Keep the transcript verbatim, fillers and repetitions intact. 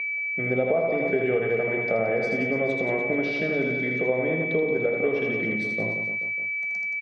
Nella parte inferiore frammentaria si riconoscono alcune scene del ritrovamento della croce di Cristo.